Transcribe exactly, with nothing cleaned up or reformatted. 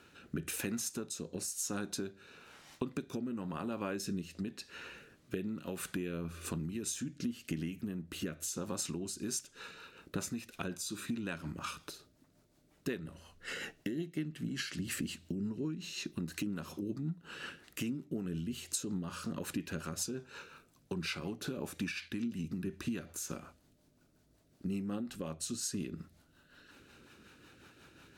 mit Fenster zur Ostseite und bekomme normalerweise nicht mit, wenn auf der von mir südlich gelegenen Piazza was los ist, das nicht allzu viel Lärm macht. Dennoch, irgendwie schlief ich unruhig und ging nach oben, ging ohne Licht zu machen auf die Terrasse und schaute auf die stillliegende Piazza. Niemand war zu sehen.